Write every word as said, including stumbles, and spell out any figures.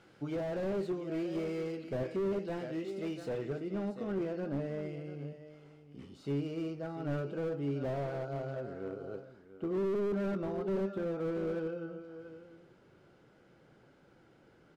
Fouillard les ouvriers, le quartier de l'industrie, c'est le joli nom qu'on lui a donné. Ici dans notre village, tout le monde est heureux.